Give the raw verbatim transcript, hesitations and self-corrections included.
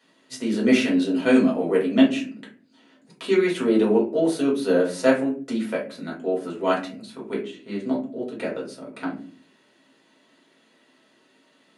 these omissions and Homer already mentioned, the curious reader will also observe several defects in that author's writings for which he is not altogether so accountable.